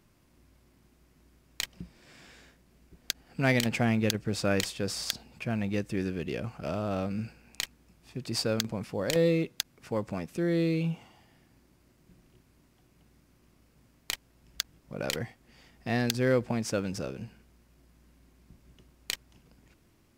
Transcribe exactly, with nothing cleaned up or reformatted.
I'm not going to try and get it precise, just trying to get through the video. Um, fifty-seven point four eight, four point three, whatever, and zero point seven seven.